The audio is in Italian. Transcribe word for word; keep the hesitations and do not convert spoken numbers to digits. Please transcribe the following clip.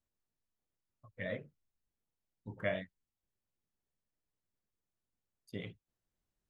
Ok, ok, sì.